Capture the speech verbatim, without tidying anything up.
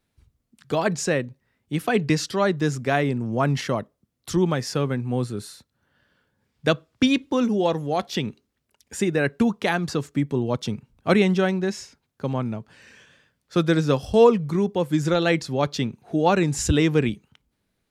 God said, if I destroy this guy in one shot through my servant Moses, the people who are watching, see, there are two camps of people watching. Are you enjoying this? Come on now. So there is a whole group of Israelites watching who are in slavery.